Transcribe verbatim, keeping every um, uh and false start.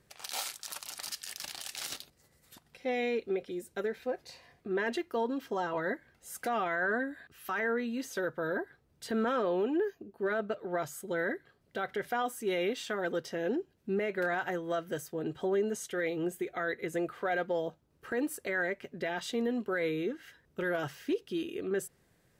Okay, Mickey's other foot. Magic Golden Flower, Scar, Fiery Usurper, Timon, Grub Rustler, Doctor Falsier, Charlatan, Megara, I love this one, Pulling the Strings, the art is incredible, Prince Eric, Dashing and Brave, Rafiki, Miss